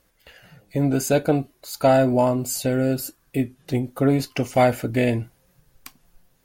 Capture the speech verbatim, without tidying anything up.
In the second Sky One series it increased to five again.